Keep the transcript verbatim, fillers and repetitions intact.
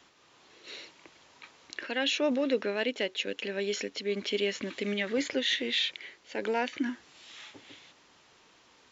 Хорошо, буду говорить отчетливо, если тебе интересно. Ты меня выслушаешь. Согласна?